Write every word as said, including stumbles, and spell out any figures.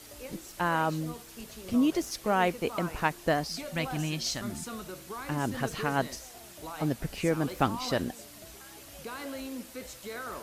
Um, can you describe the impact that regulation um, has had on the procurement function?